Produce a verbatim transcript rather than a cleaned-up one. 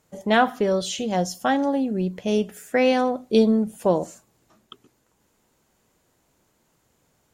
Beth now feels she has finally repaid Frale in full.